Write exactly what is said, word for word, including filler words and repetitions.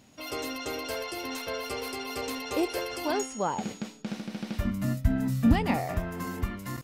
It's a close one. Winner.